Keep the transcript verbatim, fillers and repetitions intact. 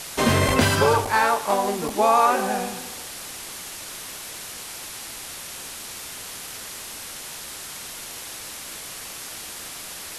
Go out on the water.